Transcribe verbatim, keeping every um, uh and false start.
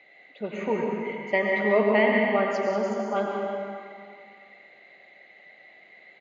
to full, then to open one's mouth and